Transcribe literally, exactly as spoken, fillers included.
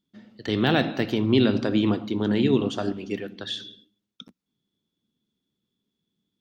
ja ta ei mäletagi, millal ta viimati mõne jõulusalmi kirjutas.